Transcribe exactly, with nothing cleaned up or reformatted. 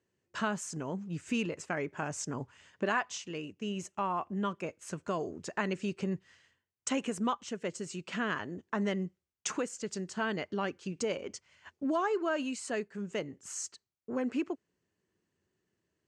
personal. You feel it's very personal, but actually these are nuggets of gold. And if you can take as much of it as you can and then twist it and turn it like you did, why were you so convinced when people...